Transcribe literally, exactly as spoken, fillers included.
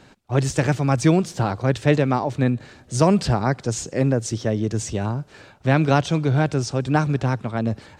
Heute ist der Reformationstag, heute fällt er mal auf einen Sonntag, das ändert sich ja jedes Jahr. Wir haben gerade schon gehört, dass es heute Nachmittag noch eine